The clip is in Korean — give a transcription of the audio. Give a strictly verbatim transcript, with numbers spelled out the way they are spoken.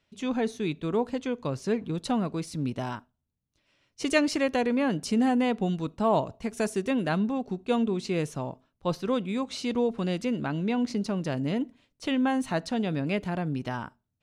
이주할 수 있도록 해줄 것을 요청하고 있습니다. 시장실에 따르면 지난해 봄부터 텍사스 등 남부 국경 도시에서 버스로 뉴욕시로 보내진 망명 신청자는 칠만 사천여 명에 달합니다.